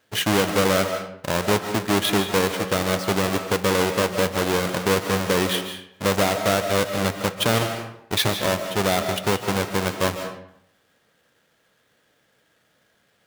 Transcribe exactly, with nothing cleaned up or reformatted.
süllyedt bele a drogfüggőségbe, és utána ezt hogyan vitte bele őt abba, hogy a börtönbe is bezárták ennek kapcsán, és hát a csodálatos történetének a